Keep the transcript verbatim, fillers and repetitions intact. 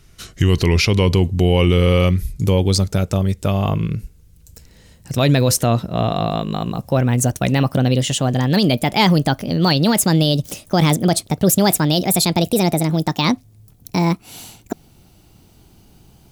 hivatalos adatokból ö, dolgoznak, tehát amit a... Hát vagy megoszta a, a, a kormányzat, vagy nem a koronavírusos oldalán. Na mindegy, tehát elhunytak mai nyolcvannégy kórház, bocs, tehát plusz nyolcvannégy, összesen pedig tizenötezren hunytak el.